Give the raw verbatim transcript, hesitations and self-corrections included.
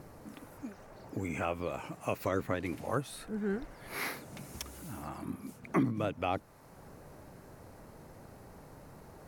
we have a, a firefighting force. Mm-hmm. Um, but back